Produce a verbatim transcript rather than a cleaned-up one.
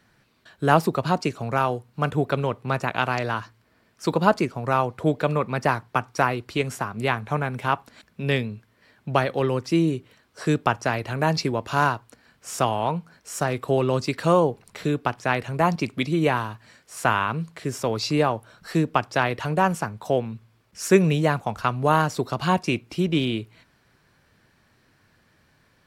แล้วสุขภาพจิตของเรามันถูกกำหนดมาจากอะไรล่ะสุขภาพจิตของเราถูกกำหนดมาจากปัจจัยเพียงสามอย่างเท่านั้นครับ หนึ่ง Biology คือปัจจัยทางด้านชีวภาพ สอง Psychological คือปัจจัยทางด้านจิตวิทยา สาม คือ Social คือปัจจัยทางด้านสังคมซึ่งนิยามของคำว่าสุขภาพจิตที่ดี